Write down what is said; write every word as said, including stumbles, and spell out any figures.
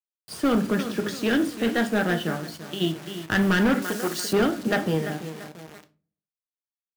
Són construccions fetes de rajols i, en menor proporció, de pedra.